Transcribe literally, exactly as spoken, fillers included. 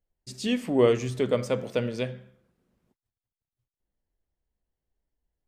Positif ou euh, juste comme ça pour t'amuser?